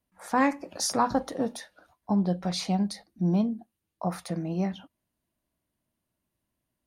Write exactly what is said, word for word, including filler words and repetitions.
Faak slagget it om de pasjint min ofte mear.